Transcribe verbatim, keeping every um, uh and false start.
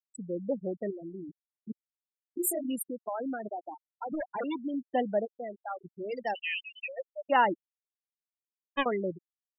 ದೊಡ್ಡ ಹೋಟೆಲ್ ನಲ್ಲಿ ಸರ್ವಿಸ್ಗೆ ಕಾಲ್ ಮಾಡಿದಾಗ ಅದು ಐದು ನಿಮಿಷದಲ್ಲಿ ಬರುತ್ತೆ ಅಂತ ಅವ್ರು ಹೇಳಿದಾಗ ಒಳ್ಳೇದು.